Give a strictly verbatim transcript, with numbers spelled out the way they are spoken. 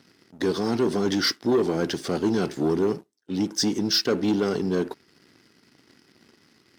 Gerade weil die Spurweite verringert wurde, liegt sie instabiler in der